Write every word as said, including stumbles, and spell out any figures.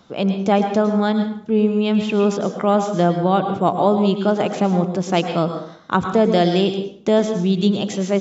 entitlement premiums rose across the board for all vehicles except motorcycles after the latest bidding exercise